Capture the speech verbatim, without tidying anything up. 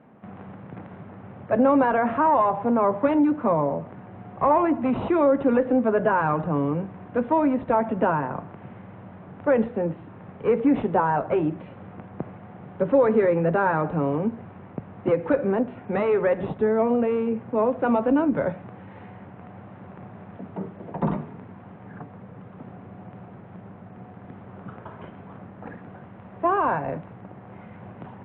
But no matter how often or when you call, always be sure to listen for the dial tone before you start to dial. For instance, if you should dial eight, before hearing the dial tone, the equipment may register only, well, some other number. Five.